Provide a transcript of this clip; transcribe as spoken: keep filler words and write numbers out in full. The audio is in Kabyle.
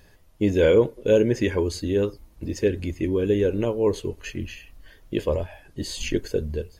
Ideɛɛu armi t-yeḥwes yiḍ di targit iwala yerna ɣur-s uqcic, yefreḥ, issečč yakk taddart.